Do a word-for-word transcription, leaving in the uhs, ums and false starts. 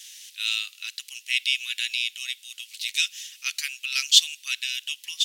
uh, ataupun P D Madani dua ribu dua puluh tiga akan berlangsung pada dua puluh